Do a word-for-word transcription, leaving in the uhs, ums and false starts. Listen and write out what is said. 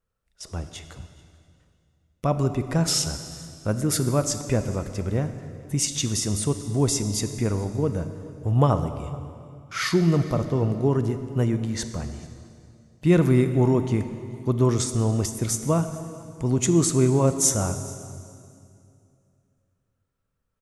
с мальчиком. Пабло Пикассо родился двадцать пятого октября тысяча восемьсот восемьдесят первого года в Малаге, шумном портовом городе на юге Испании. Первые уроки художественного мастерства получил у своего отца,